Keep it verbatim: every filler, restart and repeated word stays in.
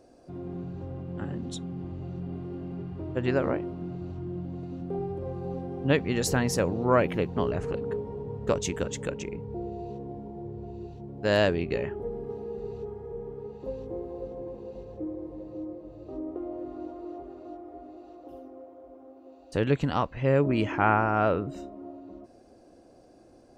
And... Did I do that right? Nope, you're just standing still. Right click, not left click. Got you, got you, got you. There we go. So looking up here, we have